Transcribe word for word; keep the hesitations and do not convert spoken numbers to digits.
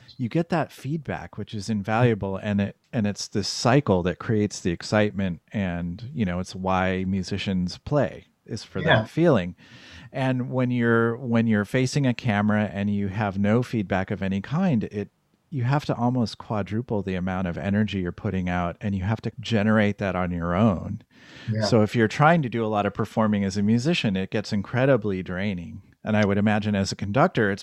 you get that feedback, which is invaluable. And it, and it's this cycle that creates the excitement. And, you know, it's why musicians play, is for yeah. that feeling. And when you're, when you're facing a camera and you have no feedback of any kind, it, you have to almost quadruple the amount of energy you're putting out, and you have to generate that on your own. Yeah. So if you're trying to do a lot of performing as a musician, it gets incredibly draining. And I would imagine as a conductor, it's